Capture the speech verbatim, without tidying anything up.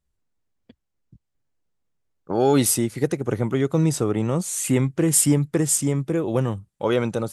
Uy, sí, fíjate que por ejemplo yo con mis sobrinos siempre, siempre, siempre, o bueno, obviamente no